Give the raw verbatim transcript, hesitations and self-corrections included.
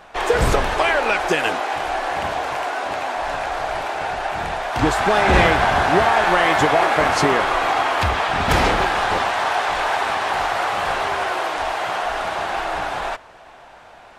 There's some fire left in him. Displaying a wide range of offense here.